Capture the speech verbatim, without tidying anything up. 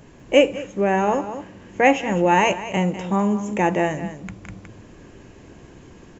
Acwell Fresh and White and Tong's Garden